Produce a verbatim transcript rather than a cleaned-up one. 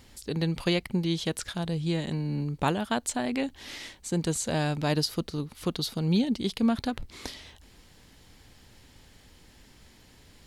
In den Projekten, die ich jetzt gerade hier in Ballerat zeige, sind das äh, beides Foto, Fotos von mir, die ich gemacht habe.